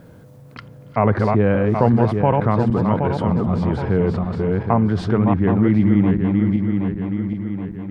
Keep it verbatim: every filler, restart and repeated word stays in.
Alex, yeah, from this podcast, but not this one, as you've heard, I'm just going to leave you a really, really, really, really, really, really, really